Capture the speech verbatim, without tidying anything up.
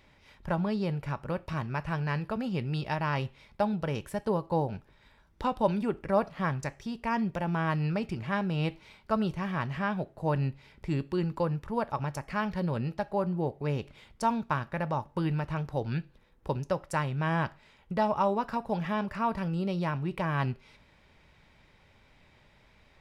เพราะเมื่อเย็นขับรถผ่านมาทางนั้นก็ไม่เห็นมีอะไรต้องเบรกซะตัวโก่งพอผมหยุดรถห่างจากที่กั้นประมาณไม่ถึงห้าเมตรก็มีทหาร ห้าหก คนถือปืนกลพรวดออกมาจากข้างถนนตะโกนโวกเวกจ้องปากกระบอกปืนมาทางผมผมตกใจมากเดาเอาว่าเขาคงห้ามเข้าทางนี้ในยามวิกาล